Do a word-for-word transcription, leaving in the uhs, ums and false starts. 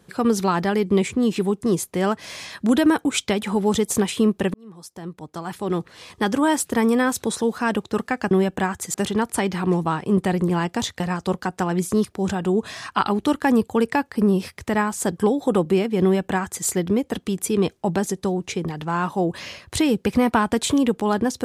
Abychom zvládali dnešní životní styl, budeme už teď hovořit s naším prvním hostem po telefonu. Na druhé straně nás poslouchá doktorka kanuje práci Kateřina Cajthamlová, interní lékař, kreátorka televizních pořadů a autorka několika knih, která se dlouhodobě věnuje práci s lidmi trpícími obezitou či nadváhou. Přeji pěkné páteční dopoledne s